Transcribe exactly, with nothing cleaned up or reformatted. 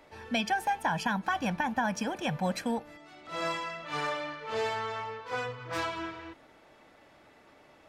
每周三早上八点半到九点播出。